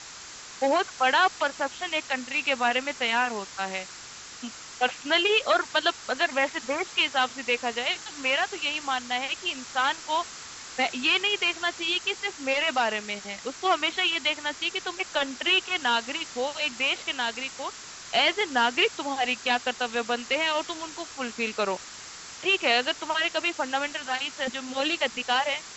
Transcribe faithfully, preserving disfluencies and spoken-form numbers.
बहुत बड़ा परसेप्शन एक कंट्री के बारे में तैयार होता है पर्सनली। और मतलब अगर वैसे देश के हिसाब से देखा जाए तो मेरा तो यही मानना है कि इंसान को ये नहीं देखना चाहिए कि सिर्फ मेरे बारे में है, उसको हमेशा ये देखना चाहिए कि तुम एक कंट्री के नागरिक हो, एक देश के नागरिक हो। एज ए नागरिक तुम्हारी क्या कर्तव्य बनते हैं और तुम उनको फुलफिल करो। ठीक है, अगर तुम्हारे कभी फंडामेंटल राइट्स है, जो मौलिक अधिकार है